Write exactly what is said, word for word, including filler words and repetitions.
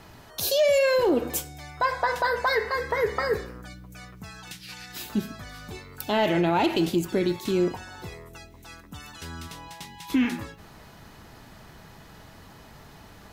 Cute! Bark, bark, bark, bark, bark, bark, bark. I don't know, I think he's pretty cute. Hmm.